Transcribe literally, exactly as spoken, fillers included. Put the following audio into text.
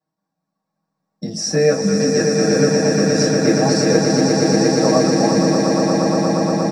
Il sert de médiateur entre les cités anciennes et l'électorat de droite.